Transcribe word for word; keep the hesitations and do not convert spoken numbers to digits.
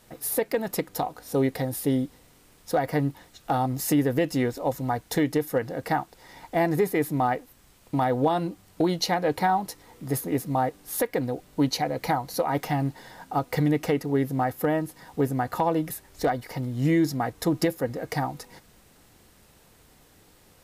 second TikTok, so you can see, so I can um, see the videos of my two different accounts. And this is my my one WeChat account. This is my second WeChat account, so I can uh, communicate with my friends, with my colleagues, so I can use my two different accounts.